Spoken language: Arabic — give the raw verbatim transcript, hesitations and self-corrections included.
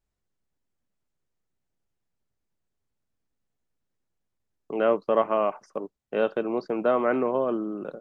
لا بصراحة حصل يا أخي الموسم ده، مع إنه هو